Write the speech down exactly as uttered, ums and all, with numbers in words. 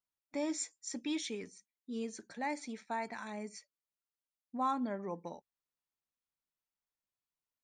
This species is classified as vulnerable.